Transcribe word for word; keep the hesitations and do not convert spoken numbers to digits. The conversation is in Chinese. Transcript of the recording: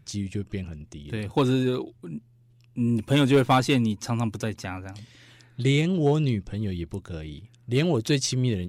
几率就变很低了。对，或者是你朋友就会发现你常常不在家这样。连我女朋友也不可以，连我最亲密的人